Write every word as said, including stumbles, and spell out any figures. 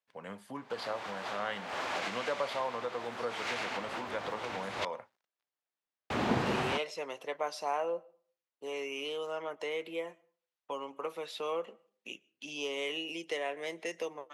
ponen full pesado con esa vaina. ¿A ti no te ha pasado, no te tocó un profesor que se pone full castroso con esa hora? Y el semestre pasado le di una materia por un profesor y, y él literalmente tomaba